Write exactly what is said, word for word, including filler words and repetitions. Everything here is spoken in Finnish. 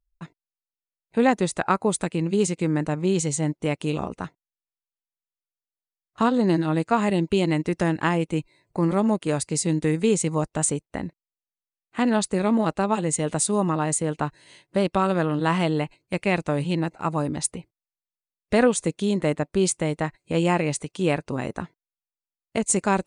Hylätystä akustakin viisikymmentäviisi senttiä kilolta. Hallinen oli kahden pienen tytön äiti, kun romukioski syntyi viisi vuotta sitten. Hän osti romua tavallisilta suomalaisilta, vei palvelun lähelle ja kertoi hinnat avoimesti. Perusti kiinteitä pisteitä ja järjesti kiertueita. Etsi karttaa